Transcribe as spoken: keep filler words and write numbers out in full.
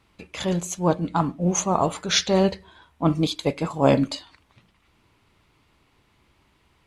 Die Grills wurden am Ufer aufgestellt und nicht weggeräumt.